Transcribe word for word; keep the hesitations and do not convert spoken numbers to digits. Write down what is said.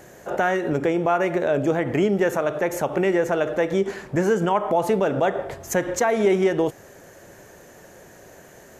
लगता है कई बार एक जो है ड्रीम जैसा लगता है, एक सपने जैसा लगता है कि this is not possible, but सच्चाई यही है दोस्तों।